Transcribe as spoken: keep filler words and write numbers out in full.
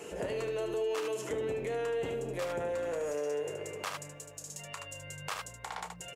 Hang another one, no screaming gang, gang.